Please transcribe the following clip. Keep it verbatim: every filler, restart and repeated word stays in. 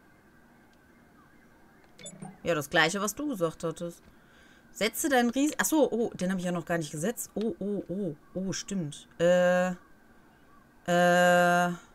Ja, das gleiche, was du gesagt hattest. Setze deinen Riesen... Achso, oh, den habe ich ja noch gar nicht gesetzt. Oh, oh, oh, oh, stimmt. Äh, äh...